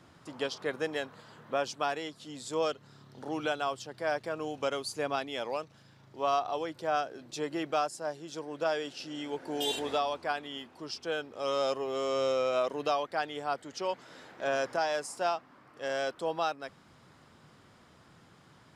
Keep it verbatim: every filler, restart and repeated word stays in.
گەشتکردنیان بە ژمارەیەکی زۆر ڕوو لە ناوچەکەکەن و بەرەو سلێمانیە ڕۆن و ئەوەی کە جێگەی باسە هیچ ڕووداوێکی وەکو ڕووداوەکانی کوشتن ڕووداوەکانی هاتوچۆ تا ئێستا تۆمار نەکرد.